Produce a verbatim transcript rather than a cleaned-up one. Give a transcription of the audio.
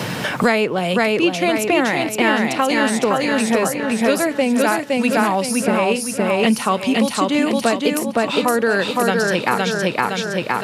Right, like right, be, like, transparent right, be transparent and tell and your story. Tell your story. Because, because those are things those that are things we can all say, say and tell people and tell to do, people but, to do, but it's harder, harder to take action. To take action.